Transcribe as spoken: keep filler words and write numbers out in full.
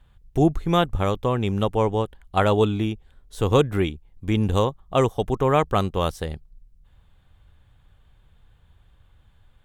পূব সীমাত ভাৰতৰ নিম্ন পৰ্বত আৰাৱল্লী, সহ্যদ্ৰী, বিন্ধ্য আৰু সপুতৰাৰ প্ৰান্ত আছে।